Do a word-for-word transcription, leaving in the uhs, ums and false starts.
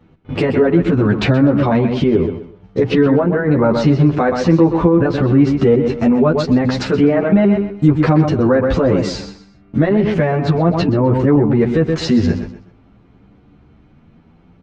Get ready for the return of Haikyuu. If you're wondering about Season five single quota's release date and what's next for the anime, you've come to the right place. Many fans want to know if there will be a fifth season.